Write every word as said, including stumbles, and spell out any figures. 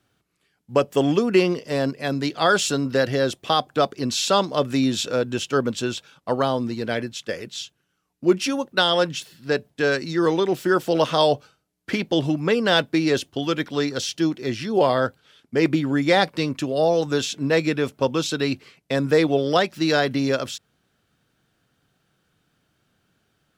But the looting and, and the arson that has popped up in some of these uh, disturbances around the United States, would you acknowledge that uh, you're a little fearful of how people who may not be as politically astute as you are may be reacting to all this negative publicity, and they will like the idea of